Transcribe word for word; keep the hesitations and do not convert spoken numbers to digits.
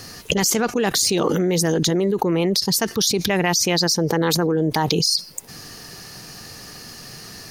La seva col·lecció, amb més de dotze mil documents, ha estat possible gràcies a centenars de voluntaris.